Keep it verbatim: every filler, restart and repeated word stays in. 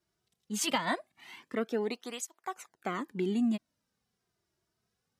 이 시간 그렇게 우리끼리 속닥속닥 밀린